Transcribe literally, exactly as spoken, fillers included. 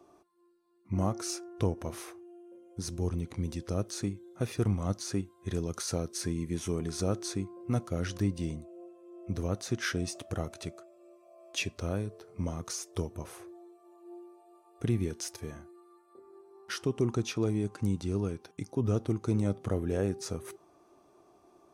Макс Топов. Сборник медитаций, аффирмаций, релаксаций и визуализаций на каждый день. двадцать шесть практик. Читает Макс Топов. Приветствие. Что только человек не делает и куда только не отправляется в